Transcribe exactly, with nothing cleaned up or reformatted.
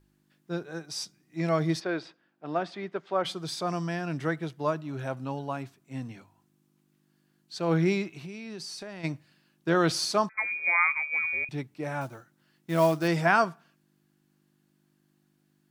The, you know, he says, unless you eat the flesh of the Son of Man and drink his blood, you have no life in you. So he, he is saying there is something to gather. You know, they have